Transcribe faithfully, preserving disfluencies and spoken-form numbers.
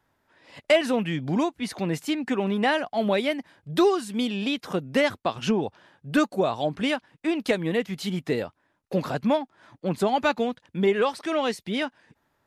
Elles ont du boulot puisqu'on estime que l'on inhale en moyenne douze mille litres d'air par jour. De quoi remplir une camionnette utilitaire. Concrètement, on ne s'en rend pas compte, mais lorsque l'on respire,